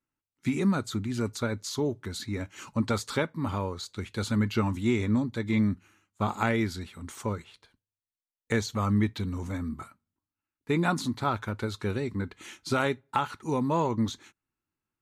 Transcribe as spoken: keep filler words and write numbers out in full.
Wie immer zu dieser Zeit zog es hier, und das Treppenhaus, durch das er mit Janvier hinunterging, war eisig und feucht. Es war Mitte November. Den ganzen Tag hatte es geregnet, seit acht Uhr morgens,